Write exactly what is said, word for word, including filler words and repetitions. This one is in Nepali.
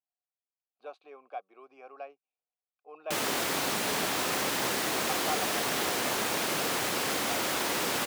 जसले उनका विरोधीहरूलाई उनलाई